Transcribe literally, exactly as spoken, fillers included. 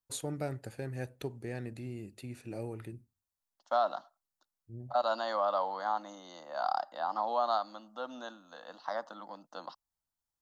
أسوان بقى أنت فاهم هي التوب يعني دي تيجي في الأول كده. فعلا. مم. فعلا ايوه، لو يعني يعني هو انا من ضمن ال- الحاجات اللي كنت